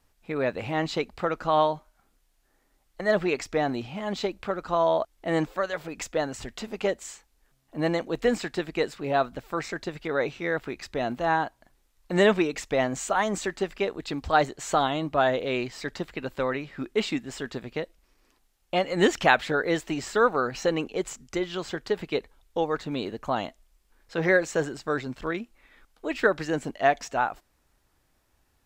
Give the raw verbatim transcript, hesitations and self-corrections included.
Here we have the handshake protocol. And then if we expand the handshake protocol, and then further if we expand the certificates, and then within certificates we have the first certificate right here if we expand that. And then if we expand signed certificate, which implies it's signed by a certificate authority who issued the certificate. And in this capture is the server sending its digital certificate over to me, the client. So here it says it's version three, which represents an X dot